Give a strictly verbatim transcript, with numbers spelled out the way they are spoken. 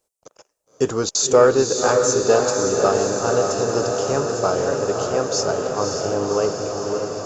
It was started accidentally by an unattended campfire at a campsite on Ham Lake.